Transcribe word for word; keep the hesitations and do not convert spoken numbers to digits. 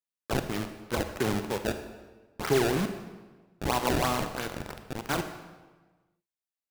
Reaktionsprozess schon, aber war es bekannt.